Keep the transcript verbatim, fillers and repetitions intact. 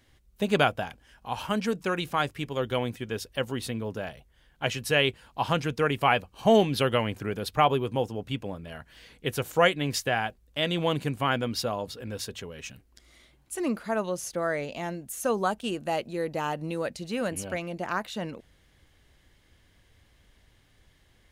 Think about that. one hundred thirty-five people are going through this every single day. I should say one hundred thirty-five homes are going through this, probably with multiple people in there. It's a frightening stat. Anyone can find themselves in this situation. It's an incredible story, and so lucky that your dad knew what to do and yeah. sprang into action.